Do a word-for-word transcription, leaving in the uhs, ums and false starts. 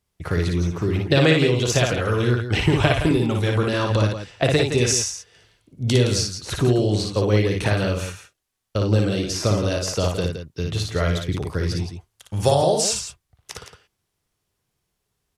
crazy with recruiting. Now, maybe it'll just happen earlier. Maybe it'll happen in November now, but I think this gives schools a way to kind of eliminate some of that stuff that, that just drives people crazy. Vols?